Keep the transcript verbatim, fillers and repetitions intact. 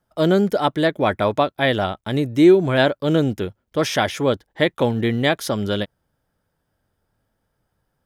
अनंत आपल्याक वाटावपाक आयला आनी देव म्हळ्यार अनंत, तो शाश्वत हें कौंडिण्याक समजलें.